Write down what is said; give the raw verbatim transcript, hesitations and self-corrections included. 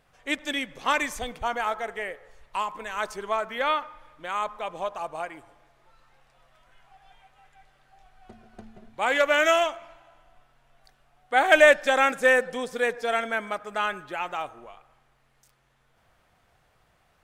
इतनी भारी संख्या में आकर के आपने आशीर्वाद दिया, मैं आपका बहुत आभारी हूं। भाइयों बहनों, पहले चरण से दूसरे चरण में मतदान ज्यादा हुआ।